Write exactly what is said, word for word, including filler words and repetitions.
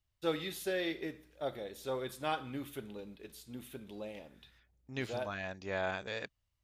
So you say it, okay, so it's not Newfoundland, it's Newfoundland. Is that Newfoundland, yeah. It,